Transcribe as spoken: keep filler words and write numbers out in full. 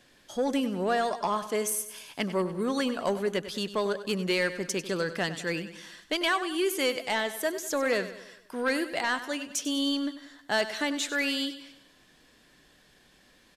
holding royal office and were ruling over the people in their particular country. But now we use it as some sort of group, athlete, team, uh, country.